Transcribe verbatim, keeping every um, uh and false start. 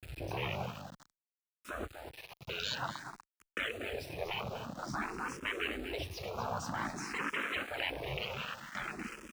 Nichts von sowas weiß.